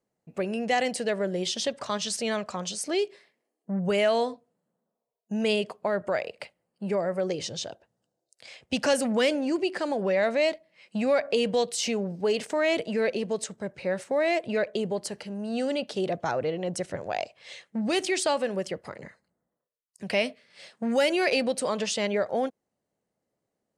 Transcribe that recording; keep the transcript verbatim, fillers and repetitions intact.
bringing that into their relationship consciously and unconsciously will make or break your relationship. Because when you become aware of it, you're able to wait for it, you're able to prepare for it, you're able to communicate about it in a different way with yourself and with your partner. Okay? When you're able to understand your own